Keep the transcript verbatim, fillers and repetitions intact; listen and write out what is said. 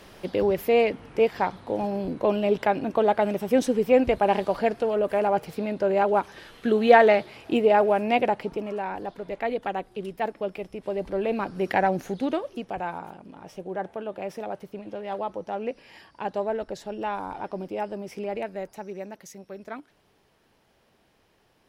P V C deja con, con, el, con la canalización suficiente para recoger todo lo que es el abastecimiento de aguas pluviales y de aguas negras que tiene la, la propia calle para evitar cualquier tipo de problema de cara a un futuro y para asegurar pues, lo que es el abastecimiento de agua potable a todas lo que son las acometidas domiciliarias de estas viviendas que se encuentran